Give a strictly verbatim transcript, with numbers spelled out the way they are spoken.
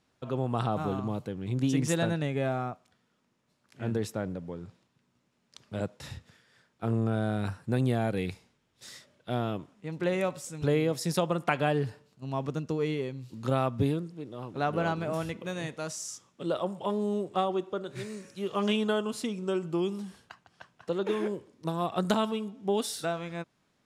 Bago mo mahabol, uh, mga time. Hindi instant. Sila nun eh, kaya... Understandable. At ang uh, nangyari, um, yung playoffs, playoffs yung sobrang tagal. Umabot ng two a.m. Grabe yun. Laban namin Onyx nun eh. Tapos... Wala, ang, ang awit pa na, yung, yung, ang hina ng signal dun. Talagang, naka, ang daming boss. Daming